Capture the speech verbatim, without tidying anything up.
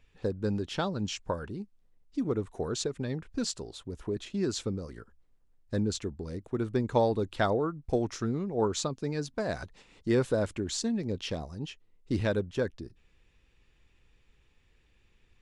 had been the challenged party, he would of course have named pistols with which he is familiar, and Mister Blake would have been called a coward, poltroon, or something as bad, if after sending a challenge he had objected.